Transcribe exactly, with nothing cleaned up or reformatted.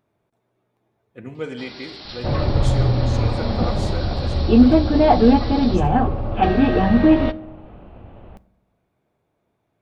En un medilitis, la hipertensió sol afectar-se afegint... 임산부나 노약자를 위하여 자리를 양보해 주십시오.